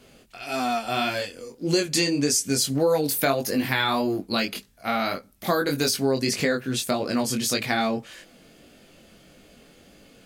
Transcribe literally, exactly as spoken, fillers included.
uh, uh, lived in this, this world felt and how, like, uh, part of this world these characters felt, and also just, like, how